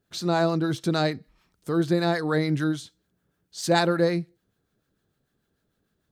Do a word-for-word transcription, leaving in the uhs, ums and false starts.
Bucks and Islanders tonight. Thursday night, Rangers. Saturday,